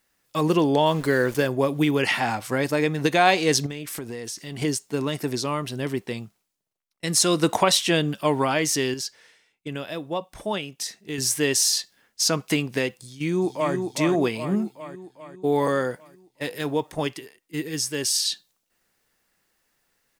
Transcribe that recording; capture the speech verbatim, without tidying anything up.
a little longer than what we would have, right? Like, I mean, the guy is made for this, and his the length of his arms and everything. And so the question arises, you know, at what point is this something that you are you doing, are, are, are, or at, at what point is this